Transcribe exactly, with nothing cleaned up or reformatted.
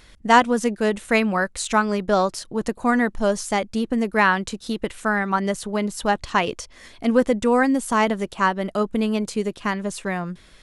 That was a good framework, strongly built, with a corner post set deep in the ground to keep it firm on this wind-swept height, and with a door in the side of the cabin opening into the canvas room.